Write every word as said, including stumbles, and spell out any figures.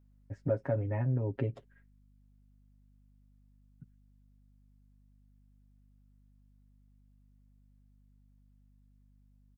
¿Vas caminando o qué?